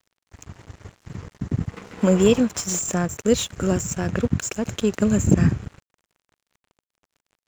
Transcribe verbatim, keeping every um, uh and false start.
Мы верим в чудеса, слышим голоса группы «Сладкие голоса».